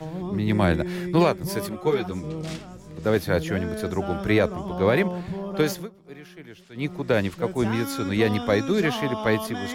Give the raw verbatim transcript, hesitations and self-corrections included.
минимально. Ну ладно, с этим ковидом давайте о чем-нибудь о другом приятном поговорим. То есть вы решили, что никуда, ни в какую медицину я не пойду, и решили пойти в